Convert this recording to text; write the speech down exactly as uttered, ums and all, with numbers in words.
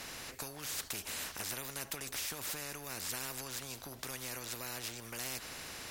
kousky a zrovna tolik šoférů a závozníků pro ně rozváží mléko.